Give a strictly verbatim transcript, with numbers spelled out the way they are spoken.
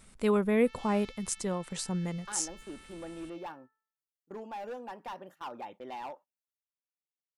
They were very quiet and still for some minutes. อ่านหนังสือพิมพ์วันนี้หรือยังรู้ไหมเรื่องนั้นกลายเป็นข่าวใหญ่ไปแล้ว